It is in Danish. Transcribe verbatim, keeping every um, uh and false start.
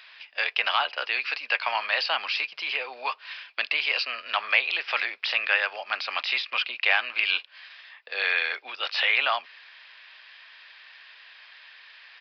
øh, generelt, og det er jo ikke fordi, der kommer masser af musik i de her uger, men det her sådan normale forløb, tænker jeg, hvor man som artist måske gerne vil øh, ud og tale om.